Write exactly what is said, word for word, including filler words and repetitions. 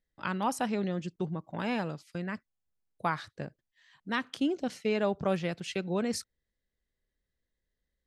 A nossa reunião de turma com ela foi na quarta. Na quinta-feira o projeto chegou na